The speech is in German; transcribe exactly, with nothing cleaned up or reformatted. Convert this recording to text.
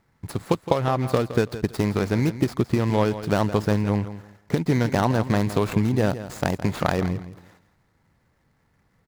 zu Football haben solltet bzw. mitdiskutieren wollt während der Sendung, könnt ihr mir gerne auf meinen Social Media Seiten schreiben.